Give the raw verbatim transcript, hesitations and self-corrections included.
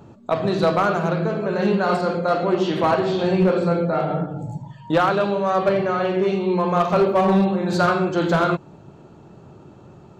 अपनी ज़बान हरकत में नहीं ला सकता, कोई सिफारिश नहीं कर सकता। यालमु मा बैना अयदीहिम व मा खल्फहुम, इंसान जो चांद